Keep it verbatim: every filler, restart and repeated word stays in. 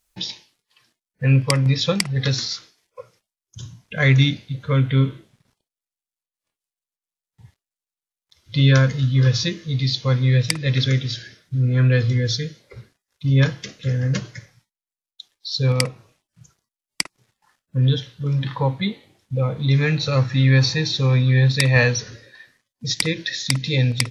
and for this one let us id equal to tr U S A. It is for U S A, that is why it is named as U S A. Tr Canada. So I'm just going to copy the elements of U S A. So U S A has state, city and zip